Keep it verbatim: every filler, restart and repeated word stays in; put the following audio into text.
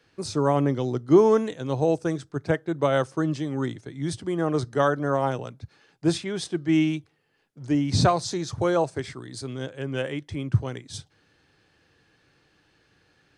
surrounding a lagoon, and the whole thing's protected by a fringing reef. It used to be known as Gardner Island. This used to be the South Seas whale fisheries in the, in the eighteen twenties.